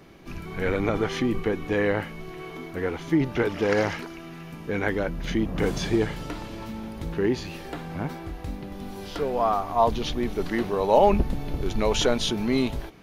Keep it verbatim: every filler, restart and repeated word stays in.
I got another feed bed there. I got a feed bed there. And I got feed beds here. Crazy, huh? So uh, I'll just leave the beaver alone. There's no sense in me